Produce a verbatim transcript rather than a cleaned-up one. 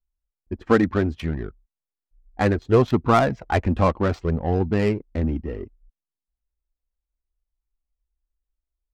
It's Freddie Prinze Junior And it's no surprise, I can talk wrestling all day, any day.